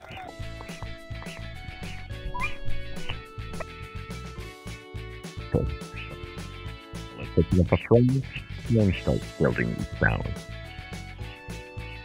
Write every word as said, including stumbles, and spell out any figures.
So, let's open up a phone and start building these sounds.